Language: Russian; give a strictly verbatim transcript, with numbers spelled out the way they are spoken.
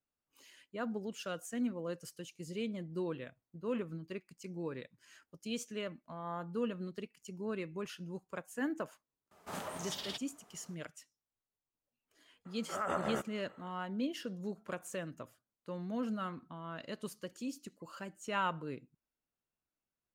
Я бы лучше оценивала это с точки зрения доли, доли внутри категории. Вот если а, доля внутри категории больше двух процентов, для статистики смерть. Если, если а, меньше двух процентов, то можно а, эту статистику хотя бы